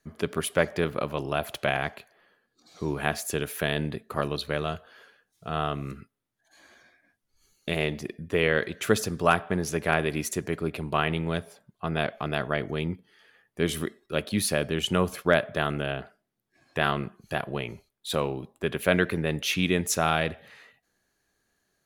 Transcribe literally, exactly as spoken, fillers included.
the perspective of a left back who has to defend Carlos Vela. Um, and there, Tristan Blackman is the guy that he's typically combining with on that on that right wing. There's, like you said, there's no threat down the down that wing. So the defender can then cheat inside